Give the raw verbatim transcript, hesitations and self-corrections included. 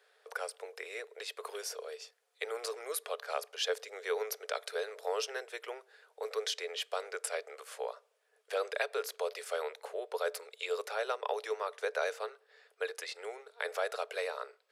podcast punkt de und ich begrüße euch. In unserem News-Podcast beschäftigen wir uns mit aktuellen Branchenentwicklungen und uns stehen spannende Zeiten bevor. Während Apple, Spotify und Co. bereits um ihre Teile am Audiomarkt wetteifern, meldet sich nun ein weiterer Player an.